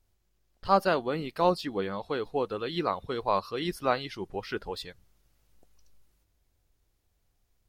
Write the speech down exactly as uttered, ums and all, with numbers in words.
他在文艺高级委员会获得了伊朗绘画和伊斯兰艺术博士头衔。